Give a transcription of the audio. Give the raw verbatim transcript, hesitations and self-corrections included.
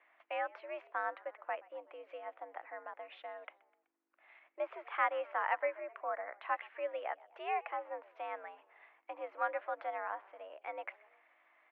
failed to respond with quite the enthusiasm that her mother showed. Missus Hattie saw every reporter talked freely of dear Cousin Stanley and his wonderful generosity, and ex